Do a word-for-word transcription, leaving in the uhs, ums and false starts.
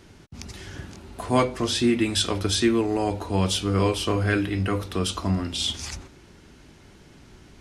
Court proceedings of the civil law courts were also held in Doctors' Commons.